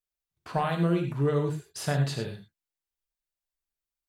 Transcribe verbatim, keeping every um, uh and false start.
Primary Growth Center.